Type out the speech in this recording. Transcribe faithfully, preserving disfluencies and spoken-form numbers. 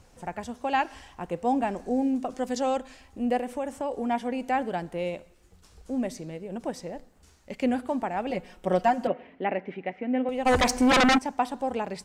fracaso escolar a que pongan un profesor de refuerzo unas horitas durante un mes y medio. No puede ser. Es que no es comparable. Por lo tanto, la rectificación del Gobierno de Castilla-La Mancha pasa por la restitución